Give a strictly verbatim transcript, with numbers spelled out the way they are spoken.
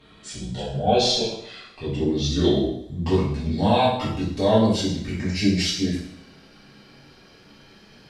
Фантомаса, который сделал Горбуна, Капитана, все эти приключенческие